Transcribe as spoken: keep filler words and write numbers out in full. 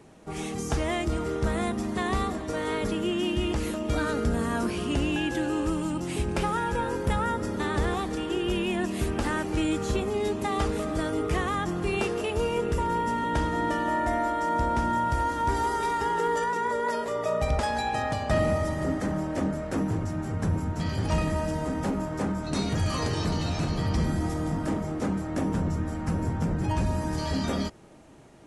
Senyuman abadi walau hidup kadang tak adil, tapi cinta lengkapi kita.